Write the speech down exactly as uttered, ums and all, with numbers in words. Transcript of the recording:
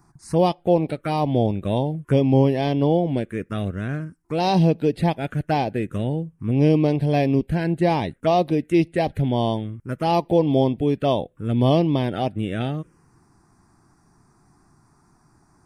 สวะโกนกะก้าวโมนก็เกิดมวยอาโนไม่เกิดต่อระกล้าเฮเกิดชักอาคตาติก็มังเงมังคลายนุท่านใจก็เกิดจีจับทมองและตาโกนโมนปุยโตละเมินมันอดเหนียว